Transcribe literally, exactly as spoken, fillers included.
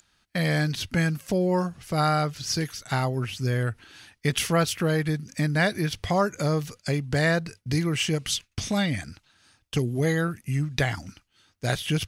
and spend four, five, six hours there. It's frustrated, and that is part of a bad dealership's plan to wear you down. That's just